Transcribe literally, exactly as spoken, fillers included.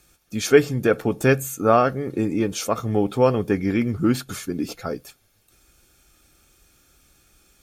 Die Schwächen der Potenz lagen in ihren schwachen Motoren und der geringen Höchstgeschwindigkeit.